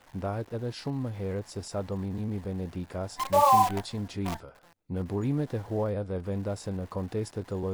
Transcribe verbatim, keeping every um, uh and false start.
Nda hetë edhe shumë më herët se sa dominimi Venedikas në qindëvjeçin Xhive. Në burimet e huaja dhe vendase në konteste të